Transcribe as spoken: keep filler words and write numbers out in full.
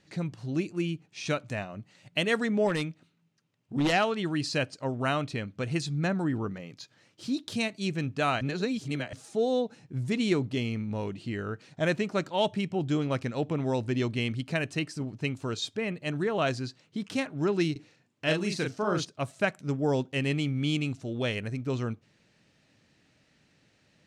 completely shut down. And every morning, reality resets around him, but his memory remains. He can't even die. Full video game mode here. And I think like all people doing like an open world video game, he kind of takes the thing for a spin and realizes he can't really, at, at least at first, affect the world in any meaningful way. And I think those are